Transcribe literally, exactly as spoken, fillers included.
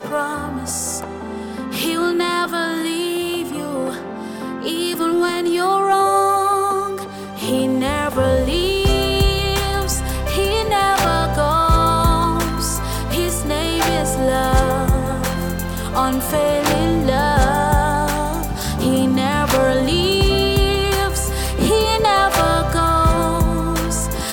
Promise He will never leave you, even when you're wrong. He never leaves, He never goes. His name is love, unfailing love. He never leaves, He never goes.